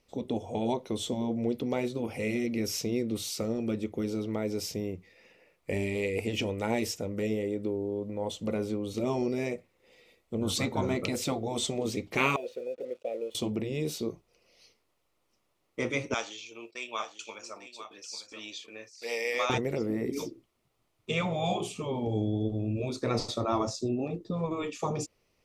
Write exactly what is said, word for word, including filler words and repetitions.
escuto rock, eu sou muito mais do reggae, assim, do samba, de coisas mais assim, é, regionais também aí do nosso Brasilzão, né? Eu não Ah, sei como bacana, é que é bacana. seu gosto musical, você nunca me falou sobre isso. É verdade, a gente não tem o hábito de conversar muito sobre, esse- sobre isso, né? É, Mas primeira vez. eu, eu ouço música nacional assim muito de forma